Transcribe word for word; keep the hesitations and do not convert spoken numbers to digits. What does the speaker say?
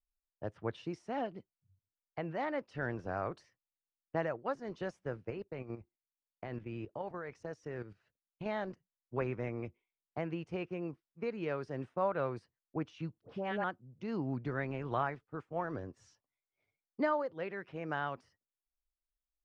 That's what she said. And then it turns out that it wasn't just the vaping and the over excessive hand waving and the taking videos and photos, which you cannot do during a live performance. No, it later came out